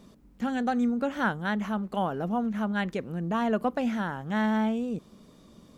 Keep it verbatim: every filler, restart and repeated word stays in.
ถ้างั้นตอนนี้มึงก็หางานทำก่อนแล้วพอมึงทำงานเก็บเงินได้แล้วก็ไปหาไง